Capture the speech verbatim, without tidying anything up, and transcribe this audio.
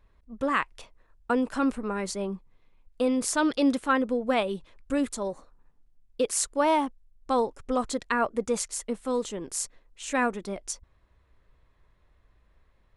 Black, uncompromising, in some indefinable way, brutal. Its square bulk blotted out the disk's effulgence, shrouded it.